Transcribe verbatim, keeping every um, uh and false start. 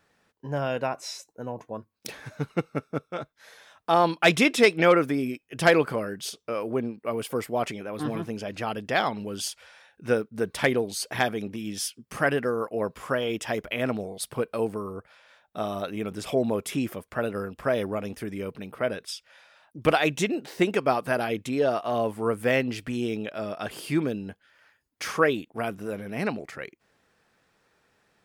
No, that's an odd one. um, I did take note of the title cards uh, when I was first watching it. That was mm-hmm. one of the things I jotted down was the the titles having these predator or prey type animals put over, uh, you know, this whole motif of predator and prey running through the opening credits. But I didn't think about that idea of revenge being a, a human trait rather than an animal trait.